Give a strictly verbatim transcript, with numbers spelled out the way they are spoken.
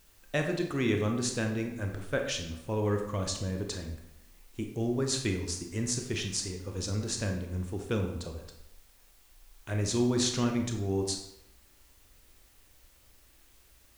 Whatever degree of understanding and perfection a follower of Christ may have attained, he always feels the insufficiency of his understanding and fulfillment of it, and is always striving towards